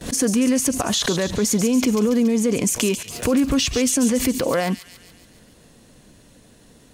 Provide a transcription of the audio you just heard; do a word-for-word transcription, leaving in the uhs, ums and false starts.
së dielës së Pashkëve, presidenti Volodymyr Zelenski foli për shpresën dhe fitoren.